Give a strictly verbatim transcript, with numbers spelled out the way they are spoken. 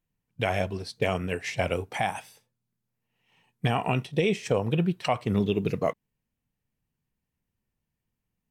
Diabolus down their shadow path. Now, on today's show, I'm going to be talking a little bit about